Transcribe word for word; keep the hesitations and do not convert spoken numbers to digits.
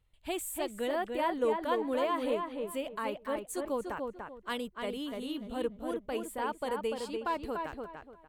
हे सगळं त्या लोकांमुळे आहे जे आयकर चुकवतात आणि तरीही भरपूर पैसा परदेशी पाठवतात.